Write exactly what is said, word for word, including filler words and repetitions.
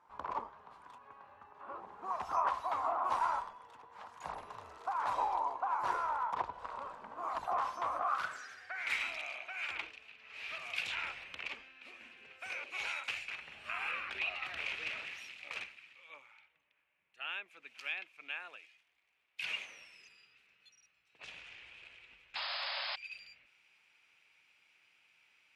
Time for the grand finale.